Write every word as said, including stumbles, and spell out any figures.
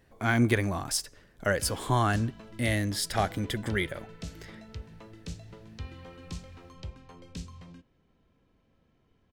I'm getting lost. All right, so Han ends talking to Greedo.